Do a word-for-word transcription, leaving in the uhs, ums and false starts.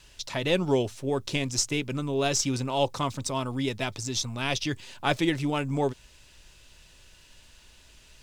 tight end role for Kansas State, but nonetheless, he was an all-conference honoree at that position last year. I figured if you wanted more